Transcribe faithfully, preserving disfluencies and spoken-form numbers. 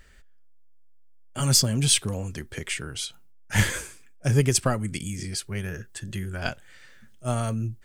Honestly, I'm just scrolling through pictures. I think it's probably the easiest way to, to do that. Um,